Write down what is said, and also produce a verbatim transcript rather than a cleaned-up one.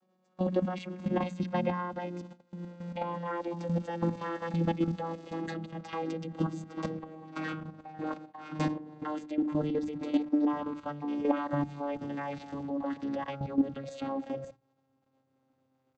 Otto war schon fleißig bei der Arbeit. Er radelte mit seinem Fahrrad über den Dorfplatz und verteilte die Postkarten. Aus dem Kuriositätenladen von Ilana Freudenreich beobachtete ein Junge durchs Schaufenster.